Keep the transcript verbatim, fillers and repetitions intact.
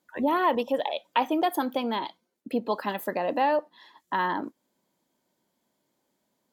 Yeah, because I, I think that's something that people kind of forget about. Um